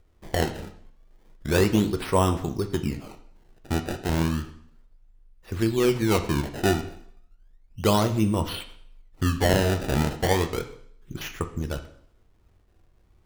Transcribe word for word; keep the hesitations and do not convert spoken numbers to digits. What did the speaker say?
Radiant with triumphal wickedness. Every word you utter is true. Die he must. He died on the part of it. You struck me that.